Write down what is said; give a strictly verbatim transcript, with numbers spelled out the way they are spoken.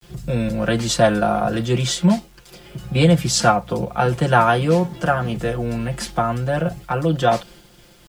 un reggisella leggerissimo, viene fissato al telaio tramite un expander alloggiato